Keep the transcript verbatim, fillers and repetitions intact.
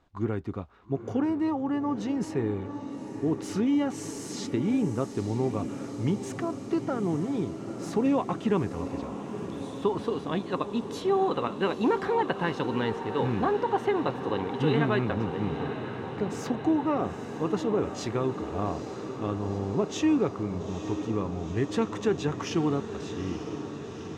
ぐらいというか、もうこれで俺の人生を費やしていいんだってものが見つかってたのに、それを諦めたわけじゃん。そうそうそう。だから一応だから、だから今考えたら大したことないんですけど、うん、なんとか選抜とかにも一応選ばれてたんですよね。だからそこが私の場合は違うから、あの、まあ、中学の時はもうめちゃくちゃ弱小だったし、